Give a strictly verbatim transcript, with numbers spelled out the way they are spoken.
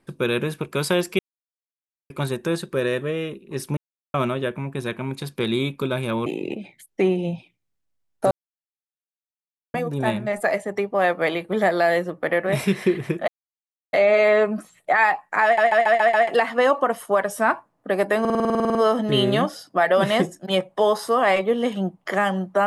superhéroes, porque vos sabes que el concepto de superhéroe es muy, nuevo, ¿no? Ya como que sacan muchas películas y aburre. Y sí, me gustan Dime. esa- ese tipo de películas, la de superhéroes. Eh, a- a ver, a ver, a ver, a ver, a ver, las veo por fuerza, porque tengo dos Sí. niños varones, mi esposo, a ellos les encanta.